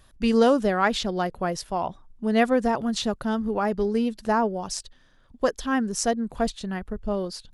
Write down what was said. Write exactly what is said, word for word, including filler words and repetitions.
Below there I shall likewise fall, whenever that one shall come who I believed thou wast, what time the sudden question I proposed.